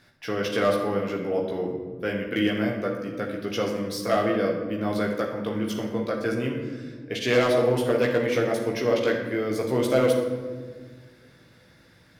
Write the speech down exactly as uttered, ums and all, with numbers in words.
čo ešte raz poviem, že bolo to veľmi príjemné tak, tý, takýto čas s ním stráviť a byť naozaj v takomto ľudskom kontakte s ním. Ešte raz obrovská vďaka, Mišo, ak nás počúvaš, tak za tvoju starosť